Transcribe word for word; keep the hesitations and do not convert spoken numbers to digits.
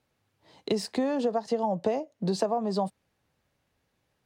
Est-ce que je partirai en paix de savoir mes enfants